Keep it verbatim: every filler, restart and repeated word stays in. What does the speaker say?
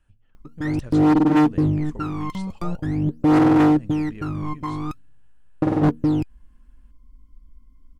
We must have some clothing before we reach the hall. Clothing will be of use.